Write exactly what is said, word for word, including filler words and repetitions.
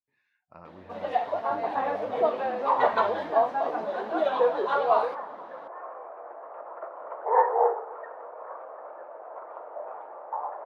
Uh, we have